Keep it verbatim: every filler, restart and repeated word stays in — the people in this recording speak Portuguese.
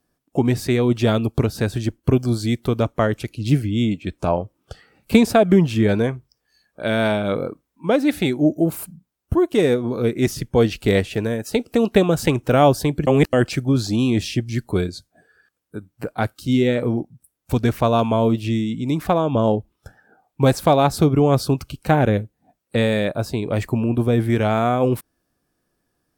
comecei a odiar no processo de produzir toda a parte aqui de vídeo e tal. Quem sabe um dia, né? Uh, mas enfim, o, o, por que esse podcast, né? Sempre tem um tema central, sempre um artigozinho, esse tipo de coisa. Aqui é poder falar mal de... E nem falar mal, mas falar sobre um assunto que, cara, é, assim, acho que o mundo vai virar um